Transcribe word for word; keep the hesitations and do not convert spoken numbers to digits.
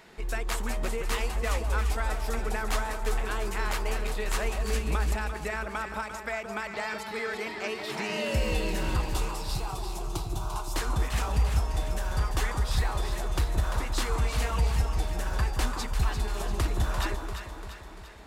Think sweet, but it ain't though. I'm tried true when I'm riding through. I ain't hiding, niggas just hate me. My top is down and my pocket's fat and my dime's clearer than H D. I'm stupid hoe. I'm rapper shouting. Bitch, you ain't know. I Gucci partner.